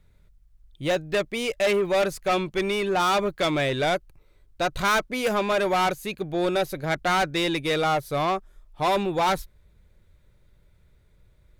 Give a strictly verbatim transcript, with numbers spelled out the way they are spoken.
यद्यपि एहि वर्ष कम्पनी लाभ कमैलक, तथापि हमर वार्षिक बोनस घटा देल गेलासँ हम वास्तवमे निराश छी।